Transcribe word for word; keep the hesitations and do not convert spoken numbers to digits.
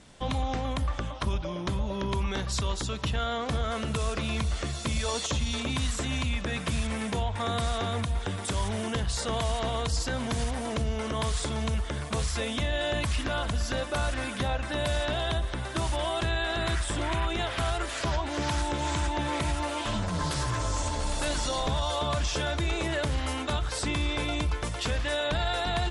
کدوم احساسو کم داریم، یا چیزی بگیم با هم تا اون احساسمون آسون واسه یک لحظه برگرده دوباره توی حرفمون. بذار شبیه اون وقتی که دل